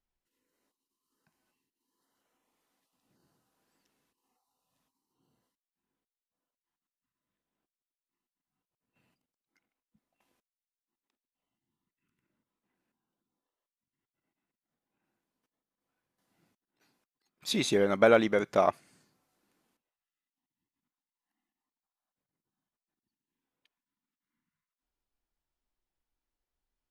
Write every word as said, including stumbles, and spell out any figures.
Sì, sì, è una bella libertà.